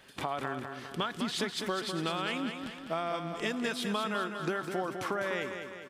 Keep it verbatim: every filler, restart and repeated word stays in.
pattern. Matthew six, verse nine, um, in this manner, therefore, pray.